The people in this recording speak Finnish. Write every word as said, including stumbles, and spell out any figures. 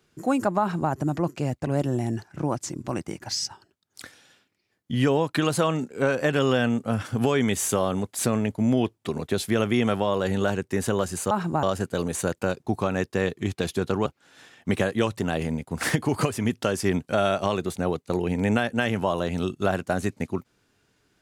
Kuinka vahvaa tämä blokkiajattelu edelleen Ruotsin politiikassa on? Joo, kyllä se on edelleen voimissaan, mutta se on niin kuin muuttunut. Jos vielä viime vaaleihin lähdettiin sellaisissa Vahva. asetelmissa, että kukaan ei tee yhteistyötä, mikä johti näihin niin kuin kuukausimittaisiin hallitusneuvotteluihin, niin näihin vaaleihin lähdetään sitten niin kuin